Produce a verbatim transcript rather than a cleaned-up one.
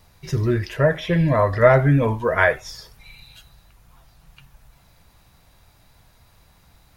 To lose traction while driving over ice.